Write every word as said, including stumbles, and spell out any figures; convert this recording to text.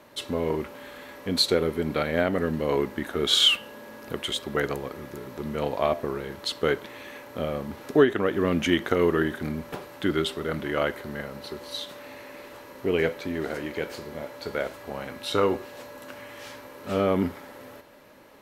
mode instead of in diameter mode because of just the way the, the, the mill operates. But um, or you can write your own G code, or you can do this with M D I commands. It's really up to you how you get to that to that point. So um,